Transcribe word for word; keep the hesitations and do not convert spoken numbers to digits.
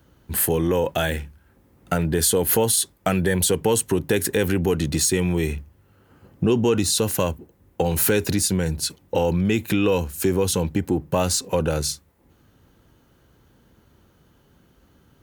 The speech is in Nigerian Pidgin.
for law eye, and they suppose and them suppose protect everybody the same way. Nobody suffer unfair treatment or make law favor some people pass others.